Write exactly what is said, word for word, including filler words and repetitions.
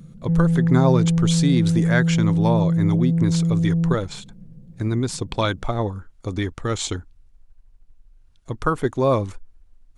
A perfect knowledge perceives the action of law in the weakness of the oppressed and the misapplied power of the oppressor. A perfect love